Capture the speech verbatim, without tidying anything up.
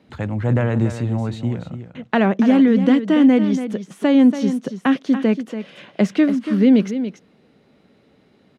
Donc j'aide à la décision aussi. Alors, il y a le data analyst, scientist, architecte. Est-ce que vous pouvez m'expliquer